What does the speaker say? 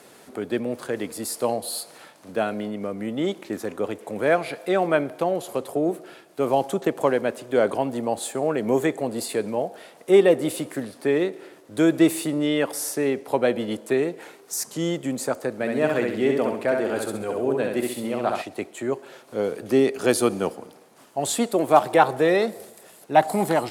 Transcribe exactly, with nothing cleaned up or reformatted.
On peut démontrer l'existence d'un minimum unique, les algorithmes convergent, et en même temps, on se retrouve devant toutes les problématiques de la grande dimension, les mauvais conditionnements et la difficulté de définir ces probabilités, ce qui, d'une certaine manière, est lié, dans le cas des réseaux de neurones, à définir l'architecture des réseaux de neurones. Ensuite, on va regarder la convergence.